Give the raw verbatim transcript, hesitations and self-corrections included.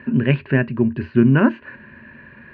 Rechtfertigung des Sünders.